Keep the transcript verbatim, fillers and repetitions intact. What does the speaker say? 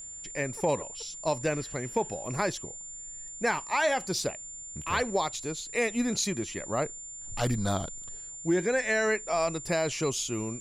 and photos of Dennis playing football in high school. Now, I have to say, okay. I watched this, and you didn't see this yet, right? I did not. We're going to air it on the Taz show soon,